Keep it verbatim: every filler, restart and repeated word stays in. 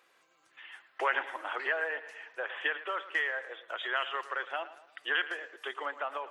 Bueno, había de, de cierto es que ha sido una sorpresa. Yo estoy comentando